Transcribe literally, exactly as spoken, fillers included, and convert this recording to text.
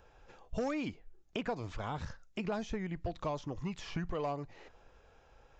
Hoi, ik had een vraag. Ik luister jullie podcast nog niet super lang